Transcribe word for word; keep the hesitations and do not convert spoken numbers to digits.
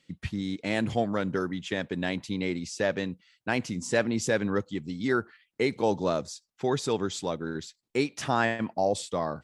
P and Home Run Derby champ in nineteen eighty-seven, nineteen seventy-seven Rookie of the Year, eight Gold Gloves, four Silver Sluggers, eight-time All-Star,